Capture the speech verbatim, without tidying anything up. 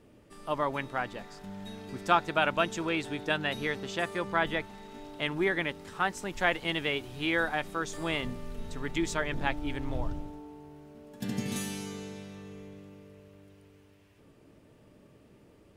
of our wind projects. We've talked about a bunch of ways we've done that here at the Sheffield project, and we are going to constantly try to innovate here at First Wind to reduce our impact even more.